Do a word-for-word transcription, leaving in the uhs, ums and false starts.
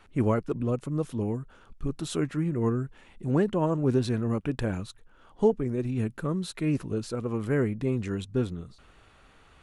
He wiped the blood from the floor, put the surgery in order, and went on with his interrupted task, hoping that he had come scatheless out of a very dangerous business.